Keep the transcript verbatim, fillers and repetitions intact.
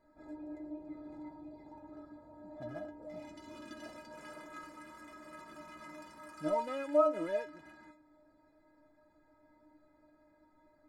No damn wonder, Rick.